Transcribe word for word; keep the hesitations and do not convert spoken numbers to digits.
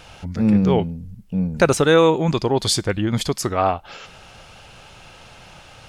んだけど、うんうん、ただそれを温度取ろうとしてた理由の一つが、